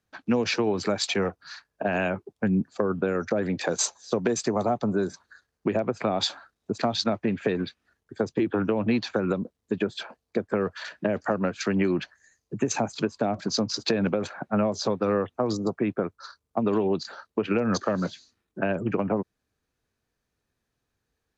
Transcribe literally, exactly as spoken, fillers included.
no shows last year uh, when, for their driving tests. So basically what happens is we have a slot, the slot is not being filled because people don't need to fill them, they just get their uh, permits renewed. This has to be stopped, it's unsustainable, and also there are thousands of people on the roads with a learner permit uh, who don't have